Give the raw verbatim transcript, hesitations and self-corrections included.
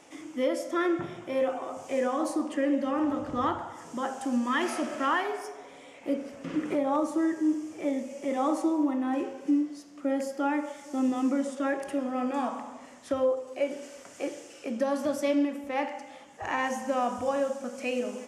This time it, it also turned on the clock, but to my surprise, it, it, also, it, it also, when I press start, the numbers start to run up. So it, it, it does the same effect as the boiled potato.